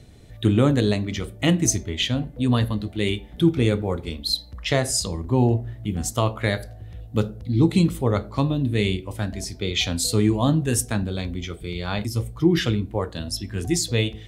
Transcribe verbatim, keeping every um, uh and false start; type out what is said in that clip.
To learn the language of anticipation, you might want to play two-player board games, chess or Go, even StarCraft, but looking for a common way of anticipation so you understand the language of A I is of crucial importance, because this way